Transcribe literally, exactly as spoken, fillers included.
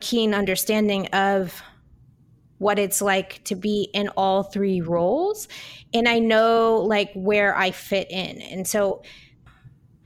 keen understanding of what it's like to be in all three roles. And I know like where I fit in. And so